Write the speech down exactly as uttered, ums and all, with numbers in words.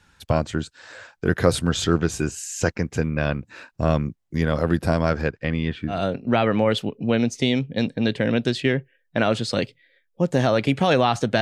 sponsors. Their customer service is second to none. Um, you know, every time I've had any issues. Uh, Robert Morris w- women's team in, in the tournament this year. And I was just like, what the hell? Like, he probably lost a bet